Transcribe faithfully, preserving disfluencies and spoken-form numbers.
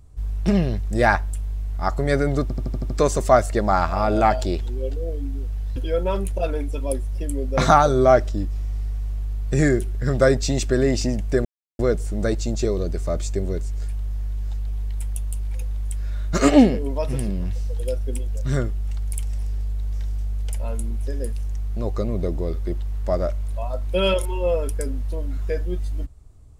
Ia. Acum e rândul tot să fac schema. Unlucky. Eu n-am talent să fac scheme, dar... Unlucky. Îmi dai cincisprezece lei și te învăț. Îmi dai cinci euro de fapt și te învăț. Învață și să vedească mine. Am înțeles. Nu, că nu dă gol, că e para... Ba dă, mă, că tu te duci după